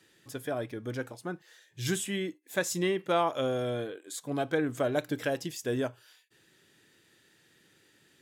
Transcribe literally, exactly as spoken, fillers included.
de faire avec BoJack Horseman. Je suis fasciné par euh, ce qu'on appelle enfin l'acte créatif, c'est-à-dire